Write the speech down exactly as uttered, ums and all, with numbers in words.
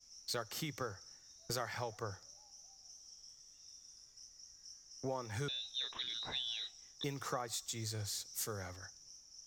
as our keeper, as our helper. One who in Christ Jesus forever.